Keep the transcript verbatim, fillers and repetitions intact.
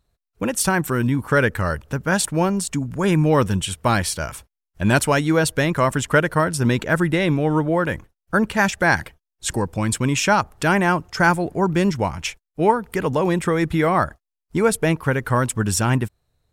When it's time for a new credit card, the best ones do way more than just buy stuff. And that's why U S. Bank offers credit cards that make every day more rewarding. Earn cash back, score points when you shop, dine out, travel, or binge watch, or get a low intro A P R. U S. Bank credit cards were designed to